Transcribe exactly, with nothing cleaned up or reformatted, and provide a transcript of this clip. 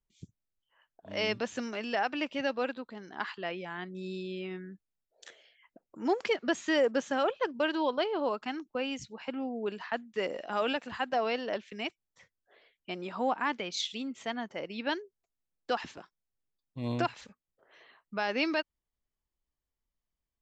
آه، مم. بس م- اللي قبل كده برضو كان احلى يعني. ممكن، بس بس هقول لك برضو والله هو كان كويس وحلو لحد، هقول لك لحد اوائل الالفينات. يعني هو قعد عشرين سنة تقريبا، تحفة. مم. تحفة. بعدين